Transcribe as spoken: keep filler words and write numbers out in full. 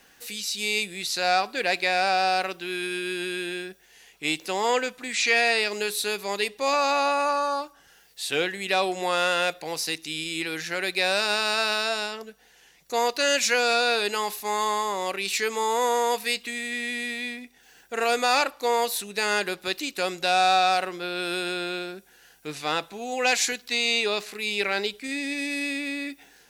officier hussard de la garde. Étant le plus cher ne se vendait pas, celui-là au moins, pensait-il, je le garde. Quand un jeune enfant richement vêtu, remarquant soudain le petit homme d'armes, vint pour l'acheter offrir un écu,